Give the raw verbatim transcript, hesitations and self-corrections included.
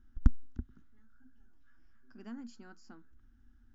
когда начнется